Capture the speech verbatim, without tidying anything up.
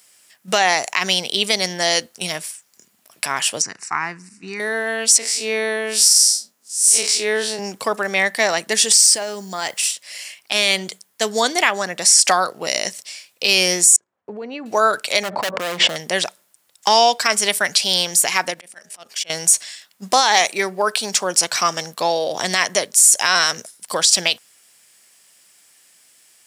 But, I mean, even in the, you know, gosh, was it five years, six years, six years in corporate America? Like, there's just so much. And the one that I wanted to start with is when you work in a corporation, there's all kinds of different teams that have their different functions, but you're working towards a common goal. And that that's, um, of course, to make